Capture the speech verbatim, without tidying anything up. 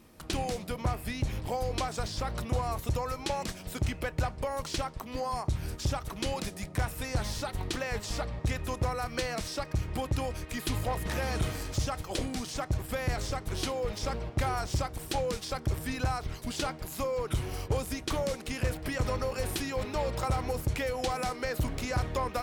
De ma vie, rends hommage à chaque noir, ceux dans le manque, ceux qui pètent la banque chaque mois. Chaque mot dédicacé à chaque plaide, chaque ghetto dans la merde, chaque poteau qui souffrance crève. Chaque rouge, chaque vert, chaque jaune, chaque cage, chaque faune, chaque village ou chaque zone. Aux icônes qui respirent dans nos récits, aux nôtres à la mosquée ou à la messe ou qui attendent à